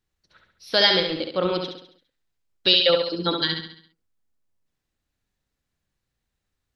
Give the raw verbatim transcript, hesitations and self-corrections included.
solamente, por mucho, pero no más.